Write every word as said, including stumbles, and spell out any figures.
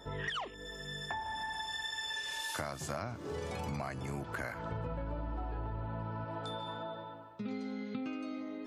Коза Манюка.